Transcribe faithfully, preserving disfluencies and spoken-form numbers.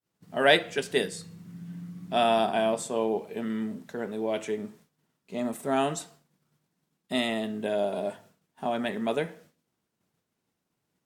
All right, just is. Uh, I also am currently watching Game of Thrones and uh, How I Met Your Mother.